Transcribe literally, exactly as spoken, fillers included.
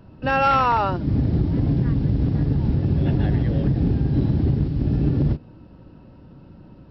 น่ารัก